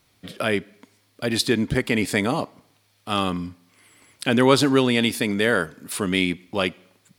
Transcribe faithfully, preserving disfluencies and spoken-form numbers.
I I just didn't pick anything up. Um, and there wasn't really anything there for me, like